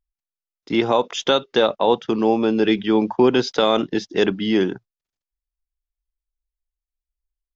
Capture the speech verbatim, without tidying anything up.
Die Hauptstadt der Autonomen Region Kurdistan ist Erbil.